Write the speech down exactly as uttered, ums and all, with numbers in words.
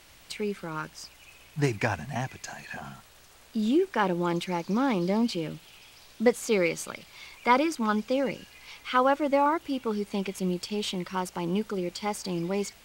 Tree frogs. They've got an appetite, huh? You've got a one-track mind, don't you? But seriously, that is one theory. However, there are people who think it's a mutation caused by nuclear testing and waste